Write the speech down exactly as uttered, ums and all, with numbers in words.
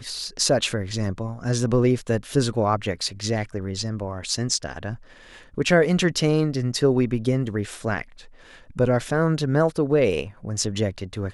such, for example, as the belief that physical objects exactly resemble our sense data, which are entertained until we begin to reflect, but are found to melt away when subjected to a